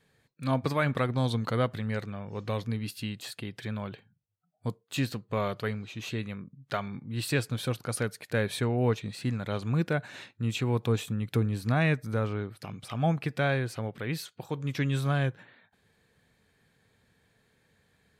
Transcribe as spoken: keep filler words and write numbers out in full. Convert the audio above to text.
Ну а по твоим прогнозам, когда примерно вот должны ввести Cheesecake три ноль? Вот чисто по твоим ощущениям, там, естественно, все, что касается Китая, все очень сильно размыто, ничего точно никто не знает, даже там в самом Китае, само правительство, походу, ничего не знает.